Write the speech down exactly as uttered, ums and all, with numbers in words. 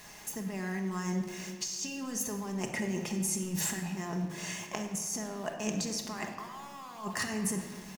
the barren one, she was the one that couldn't conceive for him. And so it just brought all kinds of